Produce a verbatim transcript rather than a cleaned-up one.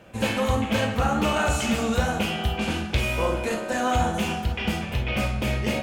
Contemplando la ciudad, ¿por qué te vas?